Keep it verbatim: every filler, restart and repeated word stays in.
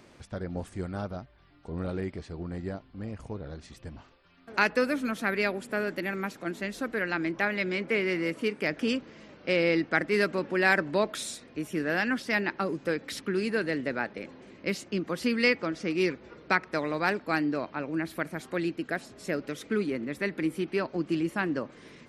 estar emocionada con una ley que, según ella, mejorará el sistema. A todos nos habría gustado tener más consenso, pero lamentablemente he de decir que aquí el Partido Popular, Vox y Ciudadanos se han autoexcluido del debate. Es imposible conseguir pacto global cuando algunas fuerzas políticas se autoexcluyen desde el principio, utilizando